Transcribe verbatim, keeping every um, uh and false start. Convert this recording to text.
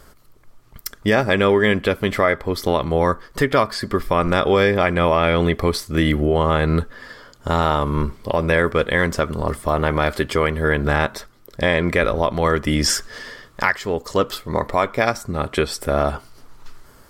Yeah, I know we're going to definitely try to post a lot more. TikTok's super fun that way. I know I only posted the one um, on there, but Erin's having a lot of fun. I might have to join her in that and get a lot more of these actual clips from our podcast, not just uh,